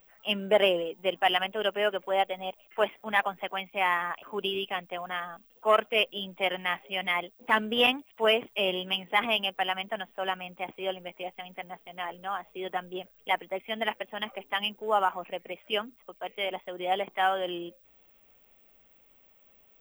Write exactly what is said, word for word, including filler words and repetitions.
en breve del Parlamento Europeo que pueda tener pues una consecuencia jurídica ante una Corte Internacional. También pues el mensaje en el Parlamento no solamente ha sido la investigación internacional, no, ha sido también la protección de las personas que están en Cuba bajo represión por parte de la seguridad del Estado del